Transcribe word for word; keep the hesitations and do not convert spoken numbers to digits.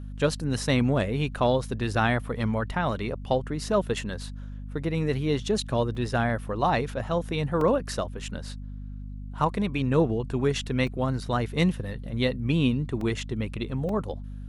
Just in the same way, he calls the desire for immortality a paltry selfishness, forgetting that he has just called the desire for life a healthy and heroic selfishness. How can it be noble to wish to make one's life infinite, and yet mean to wish to make it immortal?